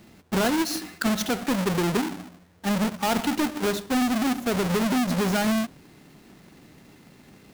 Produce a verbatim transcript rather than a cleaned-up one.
Price constructed the building and the architect responsible for the building's design